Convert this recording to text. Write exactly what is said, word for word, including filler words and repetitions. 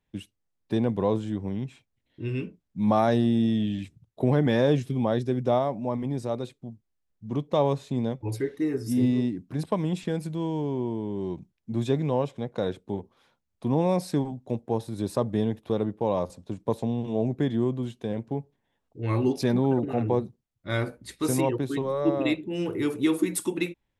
os tenebrosos e ruins, Uhum. mas com remédio e tudo mais deve dar uma amenizada, tipo, brutal, assim, né? Com certeza, sem dúvida. E principalmente antes do, do diagnóstico, né, cara? Tipo, tu não nasceu, como posso dizer, sabendo que tu era bipolar, sabe? Tu passou um longo período de tempo Uma loucura, sendo, como mano. pode- Ah, tipo sendo assim, uma eu fui pessoa. descobrir com. Eu, e eu fui descobrir.